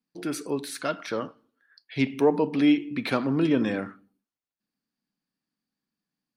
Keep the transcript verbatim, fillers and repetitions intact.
this old sculpture, he'd probably become a millionaire.